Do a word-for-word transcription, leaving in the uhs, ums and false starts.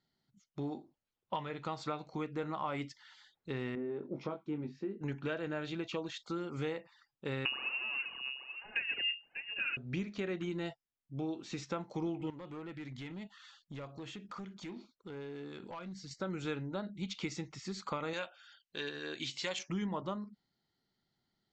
Bu Amerikan Silahlı Kuvvetleri'ne ait e, uçak gemisi nükleer enerjiyle çalıştı ve e, bir kereliğine bu sistem kurulduğunda böyle bir gemi yaklaşık kırk yıl e, aynı sistem üzerinden hiç kesintisiz karaya e, ihtiyaç duymadan